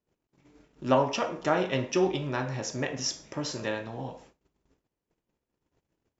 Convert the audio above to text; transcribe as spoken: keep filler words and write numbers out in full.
Lau Chiap Khai and Zhou Ying NAN has Met This Person that I know of